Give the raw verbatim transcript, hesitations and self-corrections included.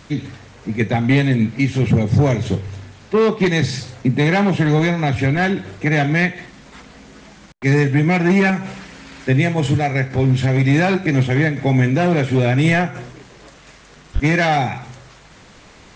y que también hizo su esfuerzo. Todos quienes integramos el gobierno nacional, créanme, que desde el primer día teníamos una responsabilidad que nos había encomendado la ciudadanía, que era